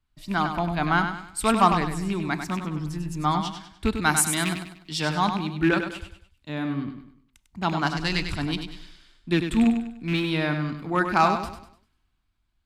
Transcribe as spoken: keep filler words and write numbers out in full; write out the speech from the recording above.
Puis dans le fond, vraiment, soit le vendredi ou maximum, comme je vous dis, le dimanche, toute ma semaine, je rentre mes blocs euh, dans mon agenda électronique de tous mes euh, workouts